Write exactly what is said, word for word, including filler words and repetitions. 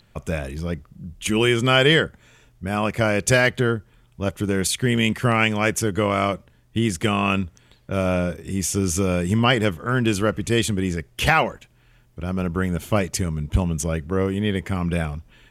about that. He's like, Julia's not here. Malachi attacked her, left her there screaming, crying, lights go out. He's gone. Uh, he says uh, he might have earned his reputation, but he's a coward. But I'm going to bring the fight to him. And Pillman's like, bro, you need to calm down.